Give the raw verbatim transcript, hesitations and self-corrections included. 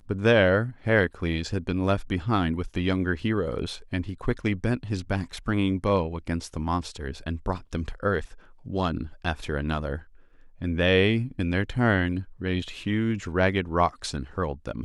But there Heracles had been left behind with the younger heroes, and he quickly bent his back-springing bow against the monsters and brought them to earth, one after another. And they, in their turn, raised huge ragged rocks and hurled them.